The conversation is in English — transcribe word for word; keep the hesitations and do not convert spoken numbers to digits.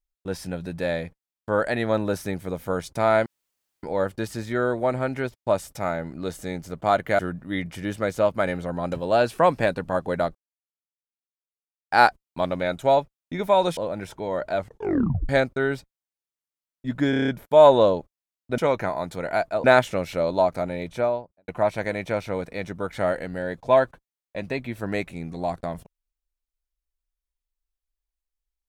listen of the day. For anyone listening for the first time, or if this is your one hundredth plus time listening to the podcast, to reintroduce myself, my name is Armando Velez from Panther Parkway dot com at Mondo Man twelve. You can follow the show underscore F Panthers. You could follow the show account on Twitter at L- National Show, Locked On N H L, and the Crosscheck N H L show with Andrew Berkshire and Mary Clark. And thank you for making the Locked On